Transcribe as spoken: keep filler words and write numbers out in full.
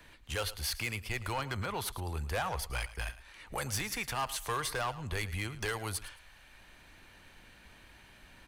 Just a skinny kid going to middle school in Dallas back then. When Z Z Top's first album debuted, there was